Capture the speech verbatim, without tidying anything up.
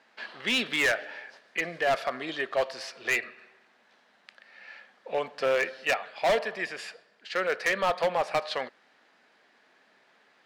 wie wir in der Familie Gottes leben. Und äh, ja, heute dieses schöne Thema, Thomas hat schon